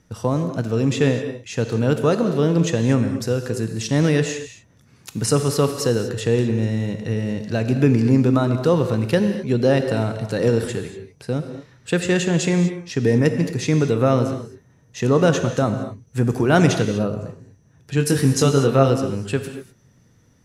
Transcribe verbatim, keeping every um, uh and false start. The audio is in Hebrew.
נכון? הדברים ש, שאת אומרת, ואולי גם הדברים גם שאני אומר, בסדר? כזה, לשנינו יש, בסוף בסוף, בסדר, קשה לי להגיד במילים במה אני טוב, אבל אני כן יודע את, ה, את הערך שלי, בסדר? אני חושב שיש אנשים שבאמת מתקשים בדבר הזה, שלא באשמתם, ובכולם יש את הדבר הזה. פשוט צריך למצוא את הדבר הזה, ואני חושב